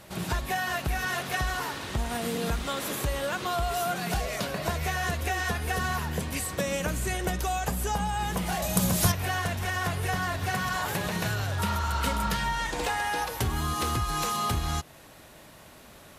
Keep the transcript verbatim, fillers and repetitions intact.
Acá, acá, acá, bailamos es el amor. Acá, acá, acá, esperanza en el corazón. Acá, acá, acá, acá.